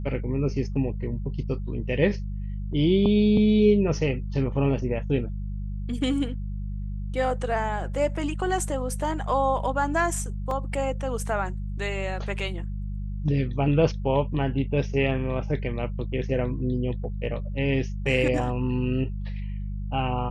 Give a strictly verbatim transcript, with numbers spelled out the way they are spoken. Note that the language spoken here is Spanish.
te recomiendo si es como que un poquito tu interés. Y no sé, se me fueron las ideas, tú dime. ¿Qué otra? ¿De películas te gustan o, o bandas pop que te gustaban de pequeño? De bandas pop, maldita sea, me vas a quemar porque yo sí era un niño popero. Este, am, ah,